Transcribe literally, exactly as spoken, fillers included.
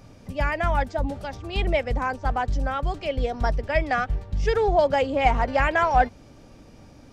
हरियाणा और जम्मू कश्मीर में विधानसभा चुनावों के लिए मतगणना शुरू हो गई है। हरियाणा और